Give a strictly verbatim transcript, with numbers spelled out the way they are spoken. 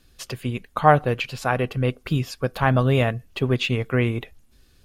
defeat, Carthage decided to make peace with Timoleon, to which he agreed.